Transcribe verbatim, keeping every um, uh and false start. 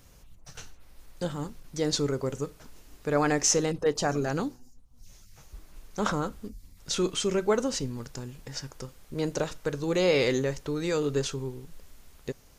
Ajá, ya en su recuerdo. Pero bueno, excelente charla, ¿no? Ajá. Su, su recuerdo es inmortal, exacto. Mientras perdure el estudio de su